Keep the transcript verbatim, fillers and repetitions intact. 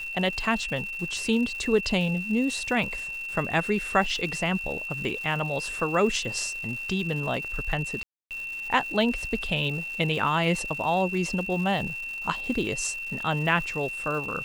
an attachment which seemed to attain new strength from every fresh example of the animal's ferocious and demon-like propensity, at length became, in the eyes of all reasonable men, a hideous and unnatural fervor.